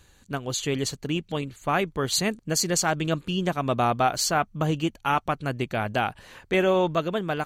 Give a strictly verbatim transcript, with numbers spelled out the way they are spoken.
ng Australia sa three point five percent na sinasabing ang pinakamababa sa mahigit apat na dekada. Pero bagaman malaki